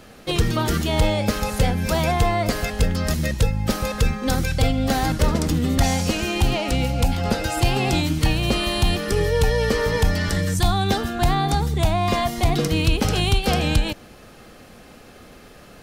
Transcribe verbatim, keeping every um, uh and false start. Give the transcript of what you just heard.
Porque se fue, no tengo a dónde ir sin ti, solo puedo repetir.